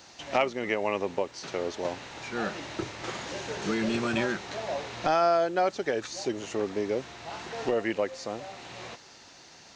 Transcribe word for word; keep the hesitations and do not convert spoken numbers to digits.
I was going to get one of the books too as well. Sure. Will your name on here? Uh, no, it's okay. It's signature would be good. Wherever you'd like to sign.